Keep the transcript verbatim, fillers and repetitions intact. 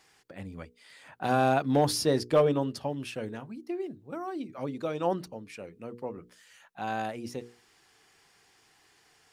But anyway, uh, Moss says, going on Tom's show now. What are you doing? Where are you? Oh, you're going on Tom's show. No problem. Uh, he said,